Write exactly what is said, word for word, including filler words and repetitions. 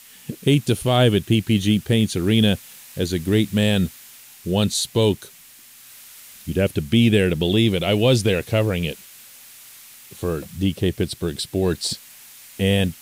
eight to five at P P G Paints Arena. As a great man once spoke, you'd have to be there to believe it. I was there covering it for D K Pittsburgh Sports, and